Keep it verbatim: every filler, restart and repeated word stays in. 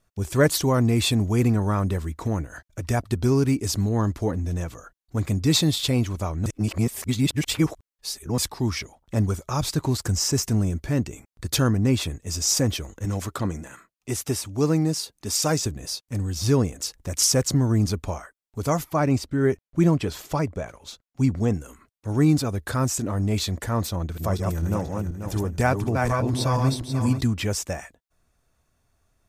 With threats to our nation waiting around every corner, adaptability is more important than ever. When conditions change without notice, it's crucial. And with obstacles consistently impending, determination is essential in overcoming them. It's this willingness, decisiveness, and resilience that sets Marines apart. With our fighting spirit, we don't just fight battles, we win them. Marines are the constant our nation counts on to fight the unknown. Through adaptable problem solving, we do just that.